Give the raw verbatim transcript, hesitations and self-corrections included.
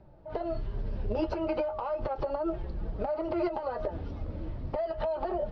Митингіде айтатынын мәлімдеген болатын. Дәл қазір